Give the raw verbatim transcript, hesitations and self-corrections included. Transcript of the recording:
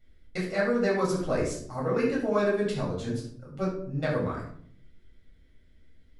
If ever there was a place utterly devoid of intelligence, but never mind.